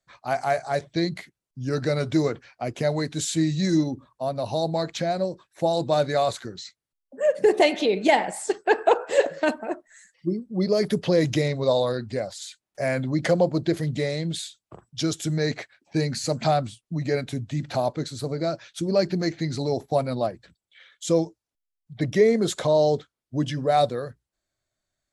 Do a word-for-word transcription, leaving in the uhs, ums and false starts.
I, I, I think you're going to do it. I can't wait to see you on the Hallmark Channel, followed by the Oscars. Thank you. Yes. we, we like to play a game with all our guests, and we come up with different games just to make things. Sometimes we get into deep topics and stuff like that. So we like to make things a little fun and light. So the game is called Would You Rather?